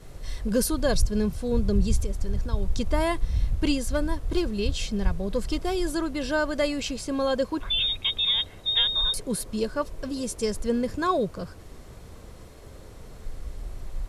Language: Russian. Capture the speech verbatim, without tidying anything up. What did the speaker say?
Государственным фондом естественных наук Китая призвано привлечь на работу в Китае из-за рубежа выдающихся молодых ученых успехов в естественных науках.